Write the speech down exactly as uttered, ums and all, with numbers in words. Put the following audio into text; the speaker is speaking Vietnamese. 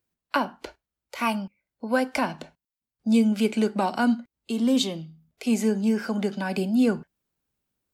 up thành wake up. Nhưng việc lược bỏ âm illusion thì dường như không được nói đến nhiều.